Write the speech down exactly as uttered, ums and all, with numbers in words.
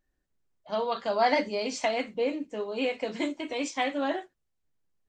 هو كولد يعيش حياة بنت وهي كبنت تعيش حياة ولد.